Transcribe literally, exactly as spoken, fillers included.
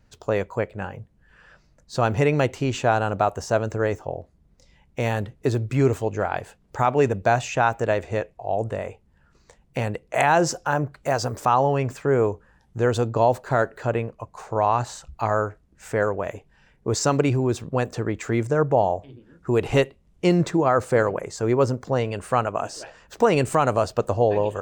play a quick nine. So I'm hitting my tee shot on about the seventh or eighth hole, and it's a beautiful drive. Probably the best shot that I've hit all day. And as I'm as I'm following through, there's a golf cart cutting across our fairway. It was somebody who was went to retrieve their ball, who had hit into our fairway. So he wasn't playing in front of us. Right. He was playing in front of us, but the hole over.